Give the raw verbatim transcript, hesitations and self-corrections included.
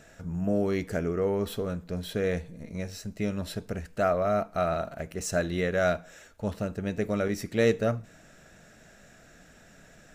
muy caluroso, entonces en ese sentido no se prestaba a, a que saliera constantemente con la bicicleta.